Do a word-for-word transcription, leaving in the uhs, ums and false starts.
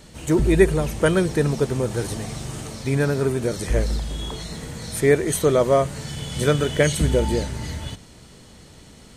ਜੋ ਇਹਦੇ ਖਿਲਾਫ ਪਹਿਲਾਂ ਵੀ ਤਿੰਨ ਮੁਕੱਦਮੇ ਦਰਜ ਨੇ, ਦੀਨਾ ਨਗਰ ਵੀ ਦਰਜ ਹੈ, ਫਿਰ ਇਸ ਤੋਂ ਇਲਾਵਾ ਜਲੰਧਰ ਕੈਂਟ ਵੀ ਦਰਜ ਹੈ।